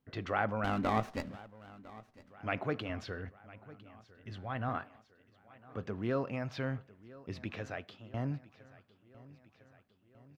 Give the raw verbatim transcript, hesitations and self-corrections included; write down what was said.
to drive around often? My quick answer is why not? But the real answer is because I can